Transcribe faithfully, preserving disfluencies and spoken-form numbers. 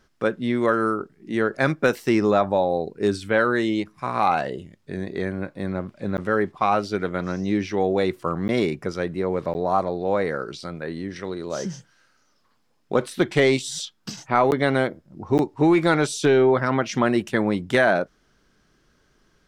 but you are your empathy level is very high in in, in a in a very positive and unusual way for me, because I deal with a lot of lawyers and they're usually like, what's the case? How are we gonna who who are we gonna sue? How much money can we get?